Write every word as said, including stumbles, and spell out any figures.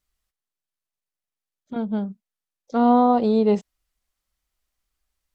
うんうん。ああ、いいです。